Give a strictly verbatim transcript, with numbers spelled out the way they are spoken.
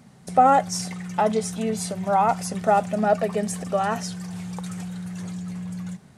spots, I just used some rocks and propped them up against the glass.